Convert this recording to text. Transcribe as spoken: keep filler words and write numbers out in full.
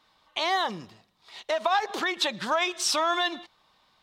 end. If I preach a great sermon